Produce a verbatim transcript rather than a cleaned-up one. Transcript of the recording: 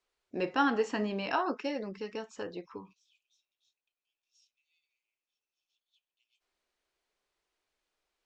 Mais pas un dessin animé. Ah, ok, donc il regarde ça du coup.